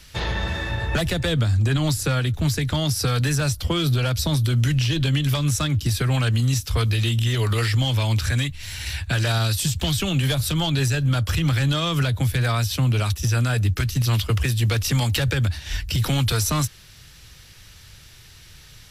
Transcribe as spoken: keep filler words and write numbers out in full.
La CAPEB dénonce les conséquences désastreuses de l'absence de budget deux mille vingt-cinq qui, selon la ministre déléguée au logement, va entraîner la suspension du versement des aides MaPrimeRénov'. La Confédération de l'artisanat et des petites entreprises du bâtiment CAPEB qui compte cinq